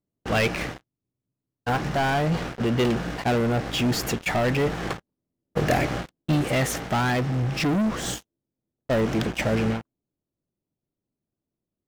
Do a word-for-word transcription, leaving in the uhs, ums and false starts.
like, not die, but it didn't have enough juice to charge it. But that P S five juice, sorry, leave it charging now.